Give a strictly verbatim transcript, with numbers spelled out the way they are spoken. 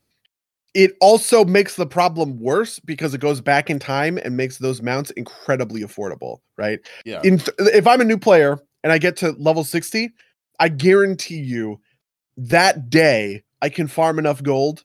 it also makes the problem worse because it goes back in time and makes those mounts incredibly affordable, right? Yeah. In th- if I'm a new player and I get to level sixty, I guarantee you that day I can farm enough gold